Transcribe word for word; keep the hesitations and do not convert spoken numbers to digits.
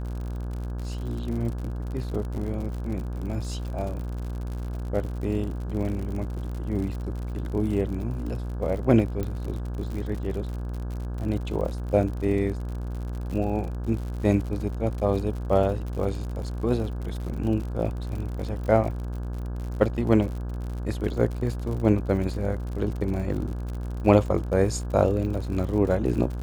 Sí, yo me doy cuenta que esto ha cambiado también demasiado. Aparte, yo, bueno, yo me acuerdo que yo he visto que el gobierno y las FARC, bueno, y todos estos grupos guerrilleros han hecho bastantes como intentos de tratados de paz y todas estas cosas, pero esto nunca, o sea, nunca se acaba. Aparte, bueno, es verdad que esto, bueno, también se da por el tema del, como la falta de estado en las zonas rurales, ¿no?